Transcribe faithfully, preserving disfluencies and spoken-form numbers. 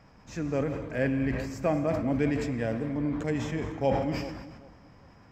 Schindler'ın ellilik standart modeli için geldim. Bunun kayışı kopmuş.